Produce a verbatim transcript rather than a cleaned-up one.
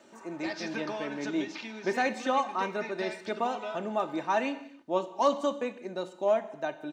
in the Indian Premier League. Besides Shaw, Andhra Pradesh skipper Hanuma Vihari was also picked in the squad that will